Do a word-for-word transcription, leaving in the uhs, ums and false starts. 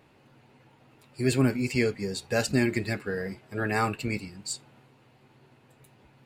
He was one of Ethiopia's best-known contemporary and renowned comedians.